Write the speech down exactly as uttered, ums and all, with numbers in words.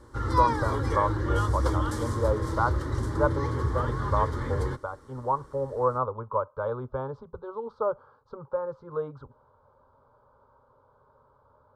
Strong sound start to this podcast. The N B A is back. That means that fantasy basketball is back in one form or another. We've got daily fantasy, but there's also some fantasy leagues